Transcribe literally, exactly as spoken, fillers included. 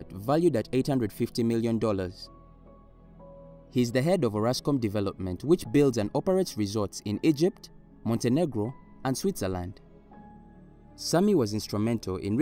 valued at eight hundred fifty million dollars. He is the head of Orascom Development, which builds and operates resorts in Egypt, Montenegro, and Switzerland. Sami was instrumental in